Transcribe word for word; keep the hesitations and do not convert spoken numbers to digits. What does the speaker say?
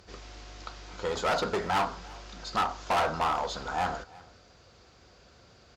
Okay, so that's a big mountain. It's not five miles in diameter.